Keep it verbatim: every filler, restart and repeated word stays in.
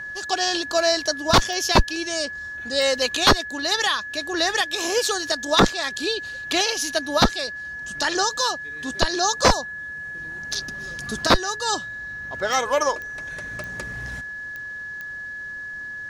Con el, con el tatuaje ese aquí de, de... ¿De qué? ¿De culebra? ¿Qué culebra? ¿Qué es eso de tatuaje aquí? ¿Qué es ese tatuaje? ¿Tú estás loco? ¿Tú estás loco? ¿Tú estás loco? A pegar, gordo.